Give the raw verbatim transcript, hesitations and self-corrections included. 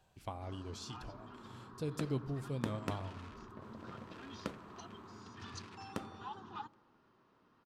法拉利的系统。在这个部分呢，啊、嗯。